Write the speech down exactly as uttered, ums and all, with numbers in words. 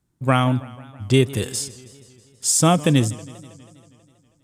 Brown did this. Something is